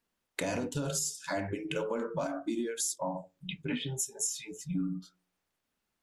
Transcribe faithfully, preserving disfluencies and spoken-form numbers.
Carruthers had been troubled by periods of depression since his youth.